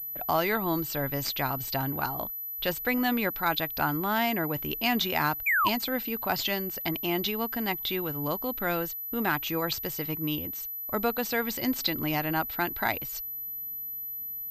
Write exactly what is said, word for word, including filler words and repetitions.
Get all your home service jobs done well. Just bring them your project online or with the Angie app, answer a few questions, and Angie will connect you with local pros who match your specific needs. Or book a service instantly at an upfront price.